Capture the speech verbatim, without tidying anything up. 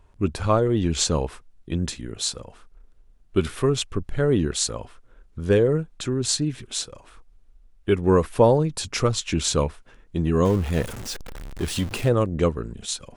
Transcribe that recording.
Retire yourself into yourself, but first prepare yourself there to receive yourself. It were a folly to trust yourself in your own hands if you cannot govern yourself.